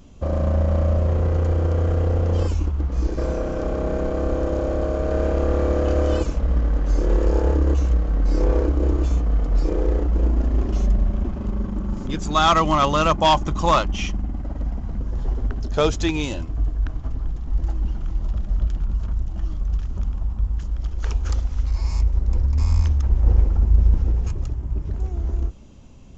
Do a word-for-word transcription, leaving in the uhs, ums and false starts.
Gets louder when I let up off the clutch. Coasting in.